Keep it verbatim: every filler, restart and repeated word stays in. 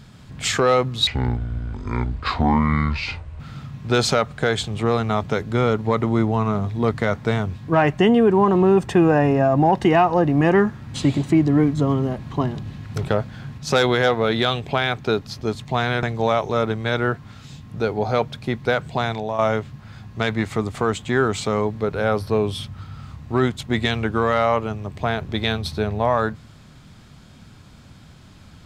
shrubs and trees. This application is really not that good. What do we want to look at then? Right, then you would want to move to a uh, multi-outlet emitter so you can feed the root zone of that plant. Okay. Say we have a young plant that's, that's planted, single outlet emitter that will help to keep that plant alive maybe for the first year or so, but as those roots begin to grow out and the plant begins to enlarge,